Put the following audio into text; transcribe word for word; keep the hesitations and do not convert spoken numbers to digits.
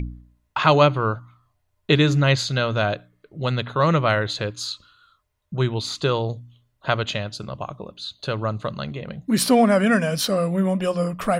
However, it is nice to know that when the coronavirus hits, we will still have a chance in the apocalypse to run Frontline Gaming. We still won't have internet, so we won't be able to cry